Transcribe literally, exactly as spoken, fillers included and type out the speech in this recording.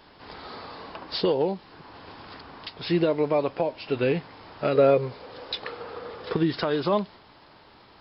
So, see that I've had a potch today, and um, put these tyres on.